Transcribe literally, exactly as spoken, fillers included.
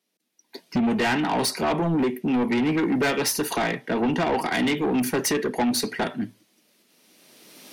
Die modernen Ausgrabungen legten nur wenige Überreste frei, darunter auch einige unverzierte Bronzeplatten.